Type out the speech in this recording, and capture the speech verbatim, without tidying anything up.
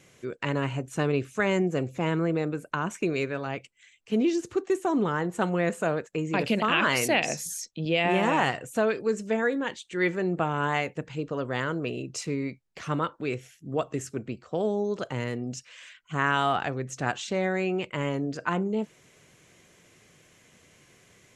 And I had so many friends and family members asking me, they're like, can you just put this online somewhere so it's easy I to find? I can access. Yeah. Yeah. So it was very much driven by the people around me to come up with what this would be called and how I would start sharing. And I never